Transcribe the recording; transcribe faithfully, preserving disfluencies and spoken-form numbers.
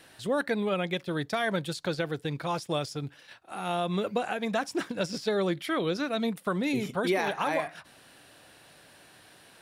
I was working when I get to retirement just because everything costs less. And um, but I mean, that's not necessarily true, is it? I mean, for me personally, yeah, I, I